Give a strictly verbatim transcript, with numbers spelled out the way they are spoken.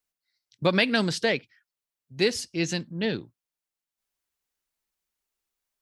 But make no mistake, this isn't new.